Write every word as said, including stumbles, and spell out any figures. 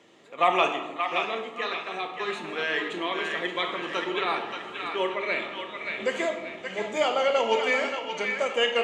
रामलाल जी, रामलाल जी क्या लगता है आपको इस चुनाव में शाहीन बाग का मुद्दा गुजरा है, इस पे वोट पड़ रहे हैं? देखिए मुद्दे अलग अलग होते हैं, जनता तय